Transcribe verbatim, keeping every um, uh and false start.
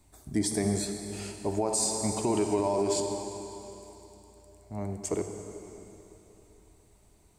these things of what's included with all this. And for the